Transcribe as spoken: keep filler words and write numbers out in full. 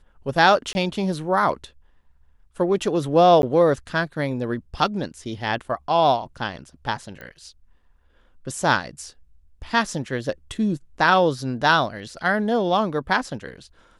without changing his route, for which it was well worth conquering the repugnance he had for all kinds of passengers. Besides, passengers at two thousand dollars are no longer passengers,